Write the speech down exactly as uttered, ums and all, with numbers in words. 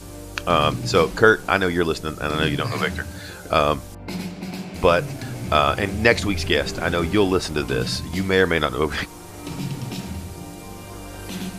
Um, so, Kurt, I know you're listening, and I know you don't know Victor. Um, but, uh, and next week's guest, I know you'll listen to this. You may or may not know